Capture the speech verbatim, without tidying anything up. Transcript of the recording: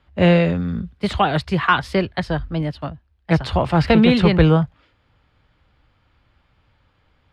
Øhm, det tror jeg også, de har selv, altså, men jeg tror... Altså, jeg tror faktisk familien... ikke, jeg tog billeder.